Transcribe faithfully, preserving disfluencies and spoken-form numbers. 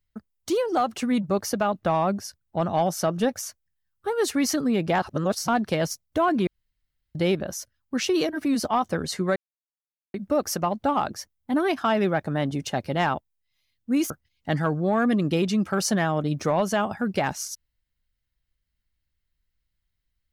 Do you love to read books about dogs on all subjects? I was recently a guest on the podcast Dog Year Davis, where she interviews authors who write books about dogs, and I highly recommend you check it out. Lisa and her warm and engaging personality draws out her guests